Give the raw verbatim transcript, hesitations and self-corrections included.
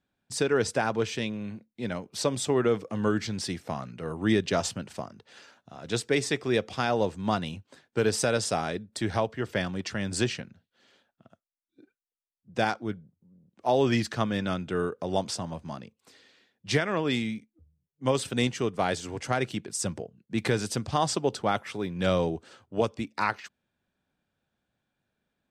consider establishing, you know, some sort of emergency fund or readjustment fund. Uh, just basically a pile of money that is set aside to help your family transition. Uh, that would, all of these come in under a lump sum of money. Generally, most financial advisors will try to keep it simple because it's impossible to actually know what the actual